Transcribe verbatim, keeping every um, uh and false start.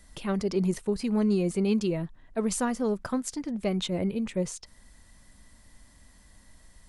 counted in his forty-one years in India, a recital of constant adventure and interest.